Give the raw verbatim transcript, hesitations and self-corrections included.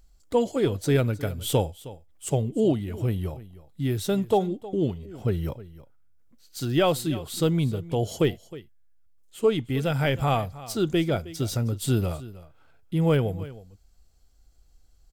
都会有这样的感受，宠物也会有，野生动物也会有，只要是有生命的都会。所以别再害怕自卑感这三个字了，因为我们